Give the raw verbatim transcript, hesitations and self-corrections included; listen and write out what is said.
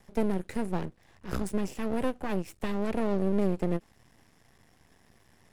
Dyna'r cyfan, achos mae llawer o gwaith dal ar ôl i'w wneud yn y